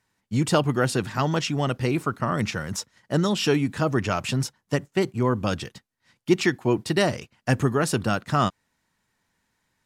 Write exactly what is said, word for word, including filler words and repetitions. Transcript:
You tell Progressive how much you want to pay for car insurance, and they'll show you coverage options that fit your budget. Get your quote today at Progressive dot com.